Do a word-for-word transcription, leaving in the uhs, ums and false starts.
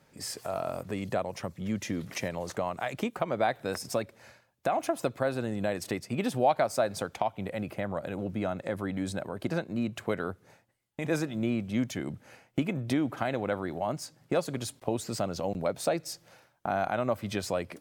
Uh, the Donald Trump YouTube channel is gone. I keep coming back to this. It's like Donald Trump's the president of the United States. He can just walk outside and start talking to any camera, and it will be on every news network. He doesn't need Twitter. He doesn't need YouTube. He can do kind of whatever he wants. He also could just post this on his own websites. Uh, I don't know if he just like